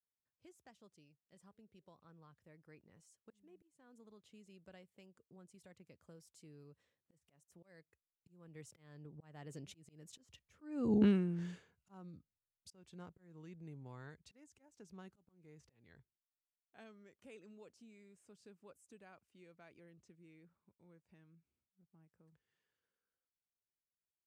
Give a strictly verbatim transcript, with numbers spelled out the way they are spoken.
His specialty is helping people unlock their greatness, which maybe sounds a little cheesy, but I think once you start to get close to this guest's work, you understand why that isn't cheesy, and it's just true. Mm. Um, so to not bury the lead anymore, today's guest is Michael Bungay-Stanier. Um, Caitlin, what do you sort of, what stood out for you about your interview with him, with Michael?